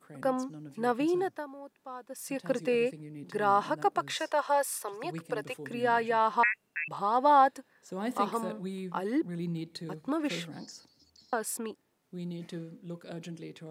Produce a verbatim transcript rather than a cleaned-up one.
नवीनतमोत्पादस्य कृते ग्राहकपक्षतः सम्यक् प्रतिक्रियायाः भावात् अहम् अल्प आत्मविश्वासी अस्मि.